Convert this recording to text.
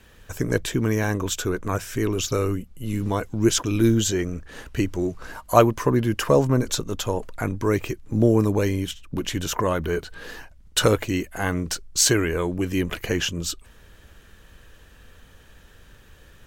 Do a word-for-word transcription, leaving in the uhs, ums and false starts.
I think there are too many angles to it, and I feel as though you might risk losing people. I would probably do twelve minutes at the top and break it more in the way you, which you described it, Turkey and Syria, with the implications.